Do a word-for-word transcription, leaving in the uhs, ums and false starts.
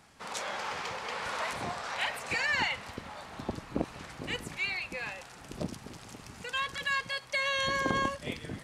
That's good. That's very good. Da -da -da -da -da -da. Hey,